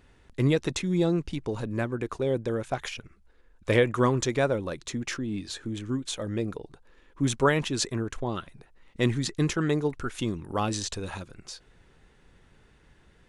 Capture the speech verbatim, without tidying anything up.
And yet the two young people had never declared their affection. They had grown together like two trees whose roots are mingled, whose branches intertwined, and whose intermingled perfume rises to the heavens.